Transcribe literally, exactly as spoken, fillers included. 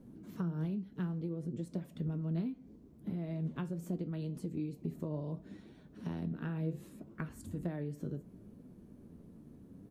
fine and he wasn't just after my money. Um, as I've said in my interviews before, um, I've asked for various other